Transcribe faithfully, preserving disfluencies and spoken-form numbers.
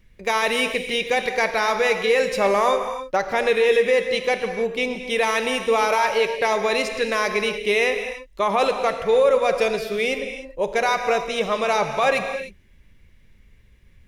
गाड़ीक टिकट कटाबय गेल छलहुँ तखन रेलवे टिकट बुकिंग किरानी द्वारा एकटा वरिष्ठ नागरिकके कहल कठोर वचन सुनि ओकरा प्रति हमरा बड़